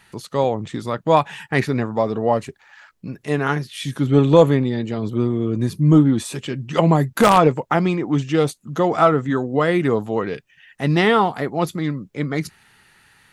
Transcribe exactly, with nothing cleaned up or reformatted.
the skull, and she's like, well, I actually never bothered to watch it. And I, she goes, but I love Indiana Jones. And this movie was such a, oh my God. If, I mean, it was just go out of your way to avoid it. And now it wants me, it makes